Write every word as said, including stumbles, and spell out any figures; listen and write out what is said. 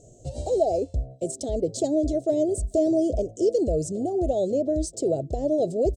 Olé! It's time to challenge your friends, family, and even those know-it-all neighbors to a battle of wits